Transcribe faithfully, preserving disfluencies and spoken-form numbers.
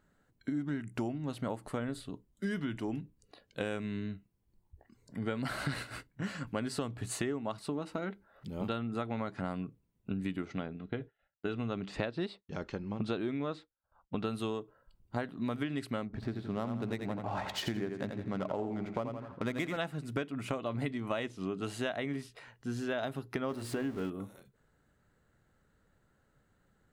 übel dumm, was mir aufgefallen ist, so übel dumm. Ähm, wenn man, man ist so am P C und macht sowas halt. Ja. Und dann sagen wir mal, keine Ahnung, ein Video schneiden, okay? Dann ist man damit fertig. Ja, kennt man. Und sagt irgendwas. Und dann so, halt, man will nichts mehr am P C tun haben. Dann denkt man, oh, ich chill jetzt endlich, meine Augen entspannen. Und dann geht man einfach ins Bett und schaut am Handy weiter. So. Das ist ja eigentlich, das ist ja einfach genau dasselbe. So.